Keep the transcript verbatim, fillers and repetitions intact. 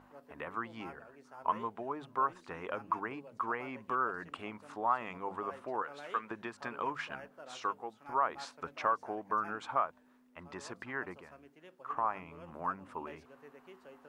And every year, on the boy's birthday, a great gray bird came flying over the forest from the distant ocean, circled thrice the charcoal burner's hut, and disappeared again, crying mournfully.